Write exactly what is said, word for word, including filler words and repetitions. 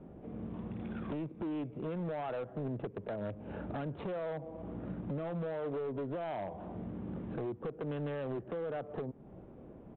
these beads in water, you can tip it that way, until no more will dissolve. So we put them in there and we fill it up to